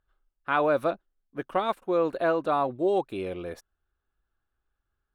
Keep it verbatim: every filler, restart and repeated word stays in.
However, the Craftworld Eldar War Gear list